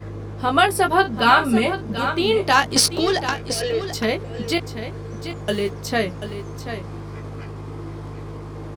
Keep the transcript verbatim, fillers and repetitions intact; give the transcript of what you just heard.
हमर सभक गाम में दू तीन टा स्कूल आ स्कूल छै जे छै जे कॉलेज छै।